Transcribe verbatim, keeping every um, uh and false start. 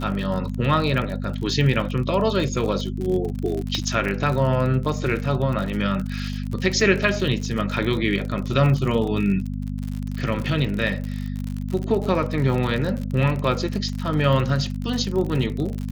하면 공항이랑 약간 도심이랑 좀 떨어져 있어가지고 뭐 기차를 타건 버스를 타건 아니면 뭐 택시를 탈 수는 있지만 가격이 약간 부담스러운 그런 편인데, 후쿠오카 같은 경우에는 공항까지 택시 타면 한 십 분, 십오 분이고